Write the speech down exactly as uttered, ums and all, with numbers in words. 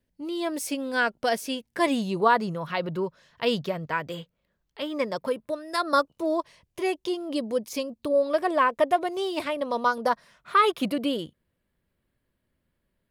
ꯅꯤꯌꯝꯁꯤꯡ ꯉꯥꯛꯄ ꯑꯁꯤ ꯀꯔꯤꯒꯤ ꯋꯥꯔꯤꯅꯣ ꯍꯥꯏꯕꯗꯨ ꯑꯩ ꯒ꯭ꯌꯥꯟ ꯇꯥꯗꯦ꯫ ꯑꯩꯅ ꯅꯈꯣꯏ ꯄꯨꯝꯅꯃꯛꯄꯨ ꯇ꯭ꯔꯦꯛꯀꯤꯡꯒꯤ ꯕꯨꯠꯁꯤꯡ ꯇꯣꯡꯂꯒ ꯂꯥꯛꯀꯗꯕꯅꯤ ꯍꯥꯏꯅ ꯃꯃꯥꯡꯗ ꯍꯥꯏꯈꯤꯗꯨꯗꯤ꯫